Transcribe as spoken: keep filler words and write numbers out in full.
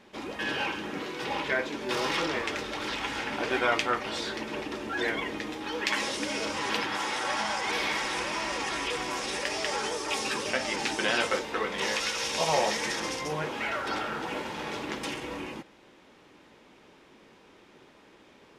Catches your own banana. I did that on purpose. Yeah. I can eat this banana if I throw it in the air. Oh, what?